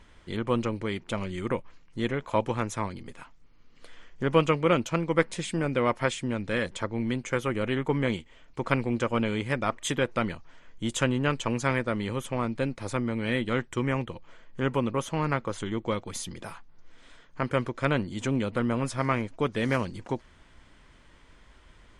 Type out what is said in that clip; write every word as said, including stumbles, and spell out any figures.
일본 정부의 입장을 이유로 이를 거부한 상황입니다. 일본 정부는 천구백칠십 년대와 팔십 년대에 자국민 최소 열일곱 명이 북한 공작원에 의해 납치됐다며 이천이 년 정상회담 이후 송환된 다섯 명 외에 열두 명도 일본으로 송환할 것을 요구하고 있습니다. 한편 북한은 이 중 여덟 명은 사망했고 네 명은 입국